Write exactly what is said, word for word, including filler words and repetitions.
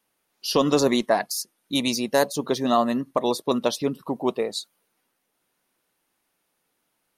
Són deshabitats i visitats ocasionalment per les plantacions de cocoters.